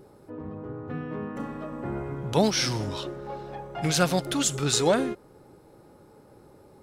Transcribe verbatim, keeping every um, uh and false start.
Bonjour. Nous avons tous besoin